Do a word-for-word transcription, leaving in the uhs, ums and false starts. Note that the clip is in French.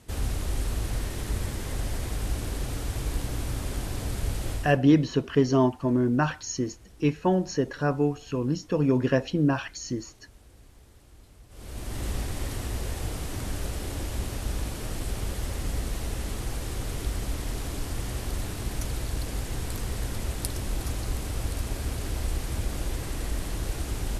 Habib se présente comme un marxiste et fonde ses travaux sur l'historiographie marxiste.